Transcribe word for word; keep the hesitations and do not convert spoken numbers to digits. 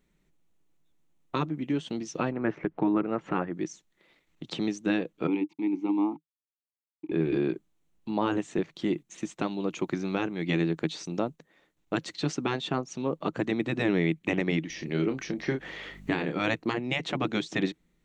Abi biliyorsun biz aynı meslek kollarına sahibiz. İkimiz de öğretmeniz ama e, maalesef ki sistem buna çok izin vermiyor gelecek açısından. Açıkçası ben şansımı akademide denemeyi, denemeyi düşünüyorum. Çünkü yani öğretmenliğe çaba göstereceğim.